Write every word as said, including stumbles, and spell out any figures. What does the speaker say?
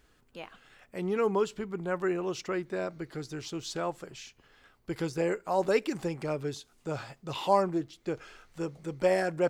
Yeah. And, you know, most people never illustrate that because they're so selfish. Because they're all they can think of is the the harm, that the, the, the bad reputation